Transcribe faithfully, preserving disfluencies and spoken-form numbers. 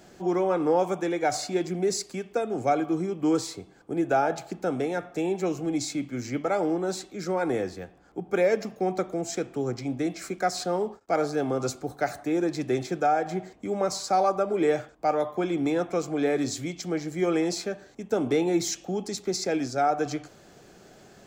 inaugurou a nova delegacia de Mesquita, no Vale do Rio Doce, unidade que também atende aos municípios de Braúnas e Joanésia. O prédio conta com um setor de identificação para as demandas por carteira de identidade e uma sala da mulher para o acolhimento às mulheres vítimas de violência e também a escuta especializada de